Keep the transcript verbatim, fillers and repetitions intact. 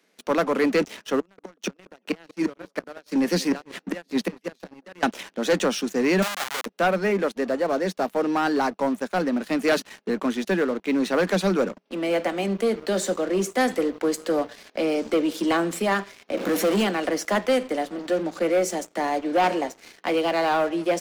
por la corriente sobre una colchoneta que ha sido rescatada sin necesidad de asistencia sanitaria. Los hechos sucedieron tarde y los detallaba de esta forma la concejal de emergencias del consistorio lorquino, Isabel Casalduero. Inmediatamente, dos socorristas del puesto eh, de vigilancia eh, procedían al rescate de las dos mujeres hasta ayudarlas a llegar a la orilla